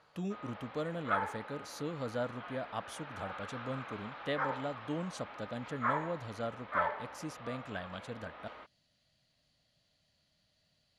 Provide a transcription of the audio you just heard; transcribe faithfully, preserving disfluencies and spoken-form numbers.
तूं ऋतुपर्ण लाडफेकार स हजार रुपया आपसूक धाडपाचें बंद करून ते बदला दोन सप्तकांचे णव्वद हजार रुपया एक्सिस बँक लायमाचेर धाडटा?